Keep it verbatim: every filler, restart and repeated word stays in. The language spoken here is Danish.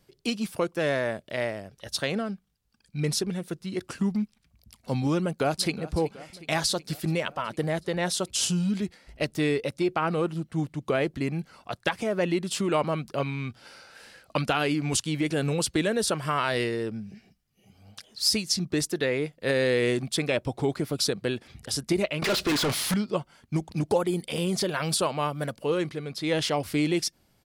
Ikke i frygt af, af, af træneren, men simpelthen fordi, at klubben og måden, man gør tingene på, er så definerbar. Den er, den er så tydelig, at, at det er bare noget, du, du, du gør i blinde. Og der kan jeg være lidt i tvivl om, om, om, om der er måske i virkeligheden nogle af spillerne, som har øh, set sine bedste dage. Øh, nu tænker jeg på Koke for eksempel. Altså det der angrebsspil, som flyder, nu, nu går det en anelse langsommere. Man har prøvet at implementere João Felix.